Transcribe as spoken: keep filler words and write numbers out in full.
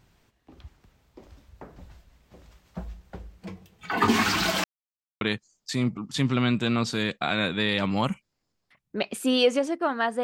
Sim- simplemente, no sé, ah, de amor. Me- sí, yo soy como más